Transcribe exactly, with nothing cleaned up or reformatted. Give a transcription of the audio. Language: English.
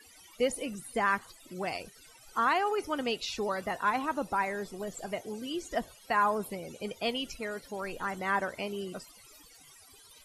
this exact way. I always want to make sure that I have a buyer's list of at least a thousand in any territory I'm at or any